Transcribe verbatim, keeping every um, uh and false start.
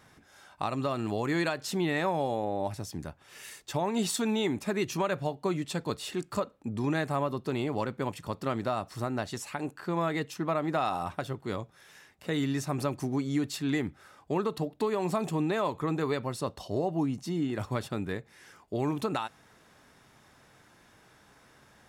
아름다운 월요일 아침이네요 하셨습니다. 정희수님, 테디 주말에 벚꽃 유채꽃 실컷 눈에 담아뒀더니 월요병 없이 걷더랍니다. 부산 날씨 상큼하게 출발합니다 하셨고요. 케이 일이삼삼구구이오칠님, 오늘도 독도 영상 좋네요. 그런데 왜 벌써 더워 보이지? 라고 하셨는데, 오늘부터 나